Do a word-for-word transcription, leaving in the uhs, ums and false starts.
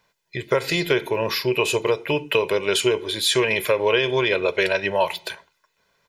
Il partito è conosciuto soprattutto per le sue posizioni favorevoli alla pena di morte.